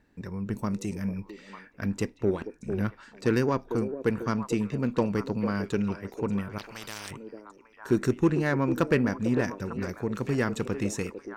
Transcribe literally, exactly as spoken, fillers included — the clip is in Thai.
แต่มันเป็นความจริงอันอันเจ็บปวดนะจะเรียกว่าเป็นความจริงที่มันตรงไปตรงมาจนหลายคนเนี่ยรับไม่ได้คือคือพูดง่ายๆว่ามันก็เป็นแบบนี้แหละแต่หลายคนก็พยายามจะปฏิเสธ